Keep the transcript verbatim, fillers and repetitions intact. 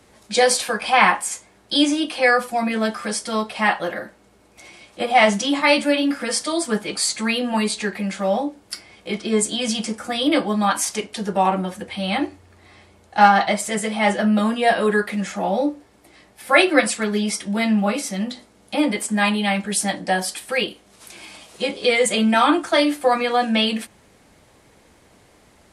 Just for Cats, Easy Care Formula Crystal Cat Litter. It has dehydrating crystals with extreme moisture control. It is easy to clean. It will not stick to the bottom of the pan. Uh, it says it has ammonia odor control, fragrance released when moistened, and it's ninety-nine percent dust free. It is a non-clay formula made